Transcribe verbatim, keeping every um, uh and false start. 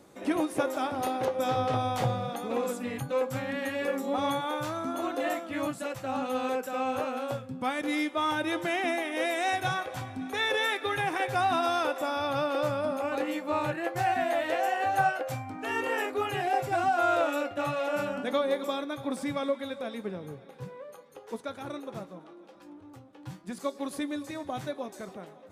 क्यों सताता, दोषी तो मैं हूँ, उन्हें क्यों सताता। परिवार मेरा तेरे गुण है गाता, परिवार मेरा तेरे गुण है गाता। देखो एक बार ना कुर्सी वालों के लिए ताली बजा दो, उसका कारण बताता हूँ। जिसको कुर्सी मिलती है वो बातें बहुत करता है,